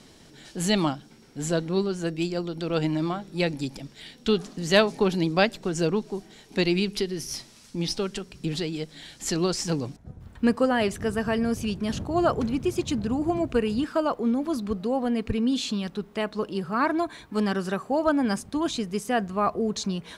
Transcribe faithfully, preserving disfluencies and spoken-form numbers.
Зима. Задуло, завіяло, дороги нема, як дітям. Тут взяв кожний батько за руку, перевів через місточок і вже є село з селом. Миколаївська загальноосвітня школа у дві тисячі другому переїхала у новозбудоване приміщення. Тут тепло і гарно, вона розрахована на сто шістдесят два учні.